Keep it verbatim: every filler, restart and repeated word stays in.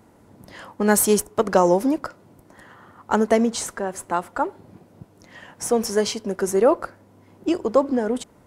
У нас есть подголовник, анатомическая вставка, солнцезащитный козырек и удобная ручка.